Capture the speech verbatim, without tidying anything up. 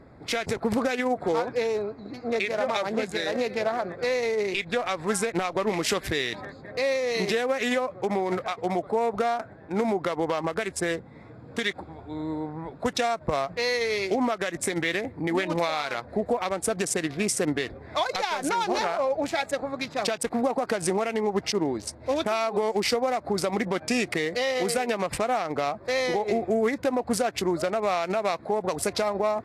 nshatse kuvuga yuko nyegera mama nyegera nyegera hano eh ibyo avuze ntabwo ari umushoferi eh njewe iyo umuntu umukobwa n'umugabo bampagaritse turi ku cyapa umagaritse mbere niwe ntwara kuko abansabye service mbere oya none ushatse kuvuga icyaha nshatse kuvuga ko akazi nkora ni nk'ubucuruzi ntago ushobora kuza muri boutique uzanya amafaranga ngo uhitemo kuzacuruza n'abakobwa gusa cyangwa